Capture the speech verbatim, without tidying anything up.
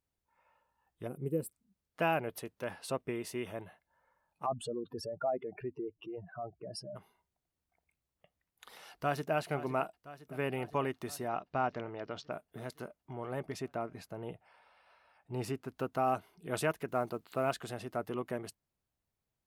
Ja miten tämä nyt sitten sopii siihen absoluuttiseen kaiken kritiikkiin hankkeeseen? Tai sitten äsken, kun mä vedin poliittisia päätelmiä tuosta yhdestä mun lempisitaatista, niin, niin sitten tota, jos jatketaan tuon äskeisen sitaatin lukemista